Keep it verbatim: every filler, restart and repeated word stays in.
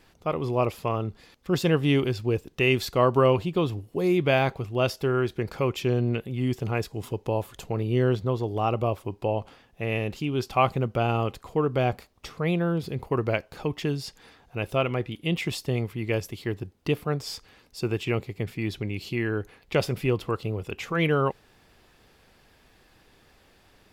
Thought it was a lot of fun. First interview is with Dave Scarborough. He goes way back with Lester. He's been coaching youth and high school football for twenty years, knows a lot about football. And he was talking about quarterback trainers and quarterback coaches. And I thought it might be interesting for you guys to hear the difference so that you don't get confused when you hear Justin Fields working with a trainer.